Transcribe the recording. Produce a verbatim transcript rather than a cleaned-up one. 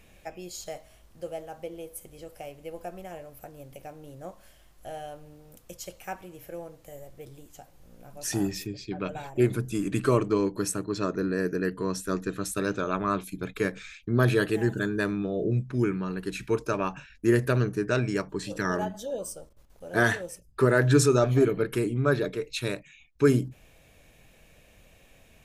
capisce dov'è la bellezza e dice ok, devo camminare, non fa niente, cammino, ehm, e c'è Capri di fronte, è bellissimo, cioè una cosa Sì, sì, sì, beh, io spettacolare. infatti ricordo questa cosa delle, delle coste alte frastagliate ad Amalfi perché immagina che noi Eh, prendemmo un pullman che ci portava direttamente da lì a co- Positano. coraggioso, Eh, coraggioso. coraggioso davvero perché immagina che c'è, poi